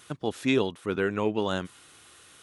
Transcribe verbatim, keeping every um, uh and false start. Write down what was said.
ample field for their noble ambitions.